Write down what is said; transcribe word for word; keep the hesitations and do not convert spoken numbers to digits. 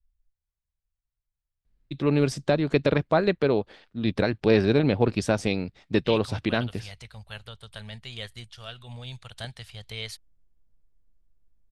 título universitario que te respalde, pero literal puedes ser el mejor quizás en de todos Eh, los concuerdo, aspirantes. fíjate, concuerdo totalmente y has dicho algo muy importante, fíjate eso.